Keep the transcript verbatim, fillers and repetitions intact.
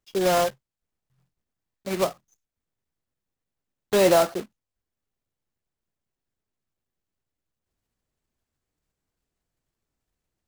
是的，那个，对的，对。